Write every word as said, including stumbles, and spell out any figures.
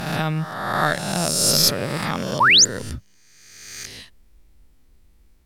um, uh, sort of accountability group.